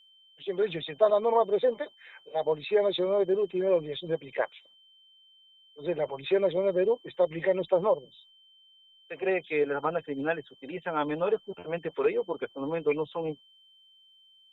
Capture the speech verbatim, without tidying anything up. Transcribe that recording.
Siendo dicho, si está la norma presente, la Policía Nacional de Perú tiene la obligación de aplicarla. Entonces, la Policía Nacional de Perú está aplicando estas normas. ¿Usted cree que las bandas criminales utilizan a menores justamente por ello? Porque hasta el momento no son